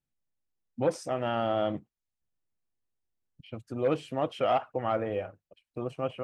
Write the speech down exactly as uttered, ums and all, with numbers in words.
بص انا ما شفتلوش ماتش احكم عليه، يعني ما شفتلوش ماتش